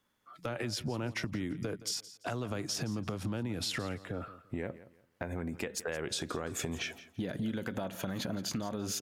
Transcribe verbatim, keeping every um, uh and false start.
That is one attribute that elevates him above many a striker. Yeah. And then when he gets there, it's a great finish. Yeah, you look at that finish, and it's not as